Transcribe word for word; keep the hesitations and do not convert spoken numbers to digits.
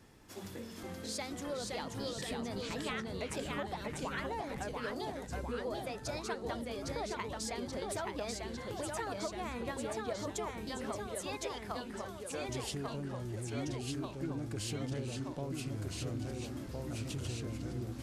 山猪肉表皮纯嫩弹牙，而且口感滑嫩而不油腻。如果再沾上当地的特产山葵椒盐，微呛的口感让人忍不住一口接着一口，一口接着一口，接着一口。那个生态包起个生态包起个生态。